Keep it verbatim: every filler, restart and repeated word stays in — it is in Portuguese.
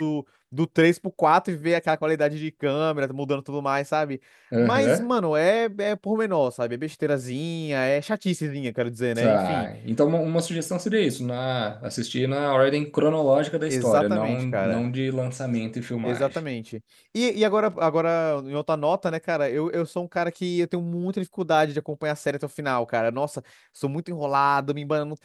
do, do três pro quatro e ver aquela qualidade de câmera, mudando tudo mais, sabe? Mas, Aham. mano, é, é pormenor, sabe? É besteirazinha, é chaticezinha, quero dizer, né? Enfim. Tá. Então, uma, uma sugestão seria isso, na, assistir na ordem cronológica da história, não, Exatamente, cara. não de lançamento e filmagem. Exatamente. E, e agora, agora, em outra nota, né, cara, eu, eu sou um cara que eu tenho muita dificuldade de acompanhar a série até o final, cara. Nossa, sou muito enrolado, me embanando